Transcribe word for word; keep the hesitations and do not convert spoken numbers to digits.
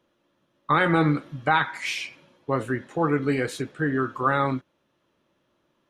Imam Baksh was reportedly a superior ground